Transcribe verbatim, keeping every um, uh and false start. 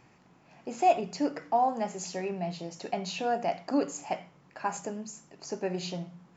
it said it took all necessary measures to ensure that goods had customs supervision